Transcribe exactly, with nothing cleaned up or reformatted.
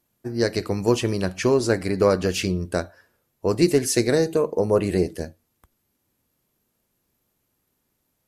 Salvia che con voce minacciosa gridò a Giacinta: «O dite il segreto o morirete».